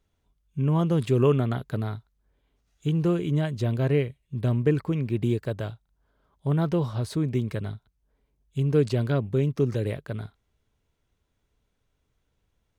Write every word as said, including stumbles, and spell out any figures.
ᱱᱚᱶᱟ ᱫᱚ ᱡᱚᱞᱚᱱ ᱟᱱᱟᱜ ᱠᱟᱱᱟ ᱾ ᱤᱧ ᱫᱚ ᱤᱧᱟᱜ ᱡᱟᱸᱜᱟ ᱨᱮ ᱰᱟᱢᱵᱮᱞ ᱠᱚᱧ ᱜᱤᱰᱤ ᱟᱠᱟᱫᱟ, ᱚᱱᱟ ᱫᱚ ᱦᱟᱹᱥᱩᱧᱫᱤᱧ ᱠᱟᱱᱟ ᱾ ᱤᱧ ᱫᱚ ᱡᱟᱸᱜᱟ ᱵᱟᱹᱧ ᱛᱩᱞ ᱫᱟᱲᱮᱭᱟᱜ ᱠᱟᱱᱟ ᱾